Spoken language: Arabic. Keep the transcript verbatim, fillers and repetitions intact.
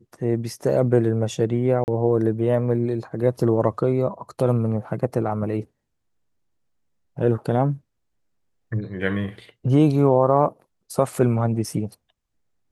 بيستقبل المشاريع، وهو اللي بيعمل الحاجات الورقية أكتر من الحاجات العملية. حلو الكلام. جميل. يجي وراه صف المهندسين.